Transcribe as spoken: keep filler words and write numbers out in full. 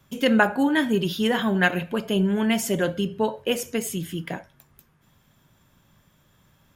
Existen vacunas dirigidas a una respuesta inmune serotipo específica.